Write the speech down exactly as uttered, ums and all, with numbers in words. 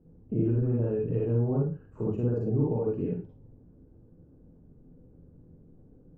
irudimenaren eremuan funtzionatzen du hobekien.